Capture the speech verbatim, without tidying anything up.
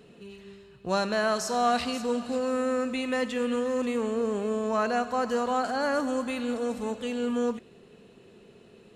وما صاحبكم بمجنون ولقد رآه بالأفق المبين